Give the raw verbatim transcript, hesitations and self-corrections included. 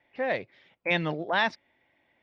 Okay. And the last